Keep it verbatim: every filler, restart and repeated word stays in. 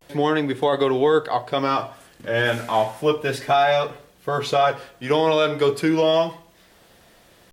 This morning before I go to work, I'll come out and I'll flip this coyote first side. You don't want to let him go too long